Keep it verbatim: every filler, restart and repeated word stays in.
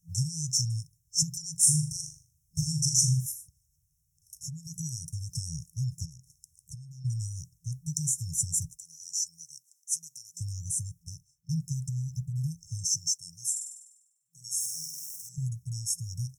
現役に職に就いたと感じします。細かい働きや安価、この番組はポッドキャストの制作から配信まで全ての機能が揃ったアンカーというアプリで配信しています。プレイストアで